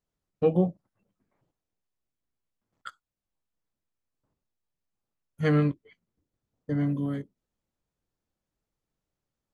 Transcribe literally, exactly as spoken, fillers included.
هوجو. هيمنج- هيمنجواي.